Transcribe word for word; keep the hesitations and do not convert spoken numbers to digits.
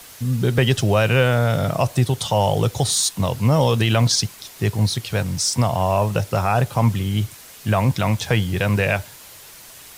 begge to er at de totale kostnadene og de langsiktige konsekvensene av dette her kan bli langt, langt høyere enn det